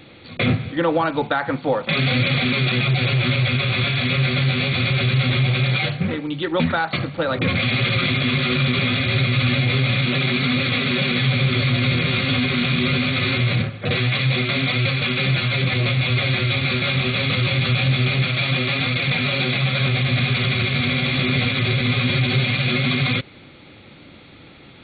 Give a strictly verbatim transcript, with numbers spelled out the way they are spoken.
you're going to want to go back and forth. Okay, when you get real fast, you can play like this.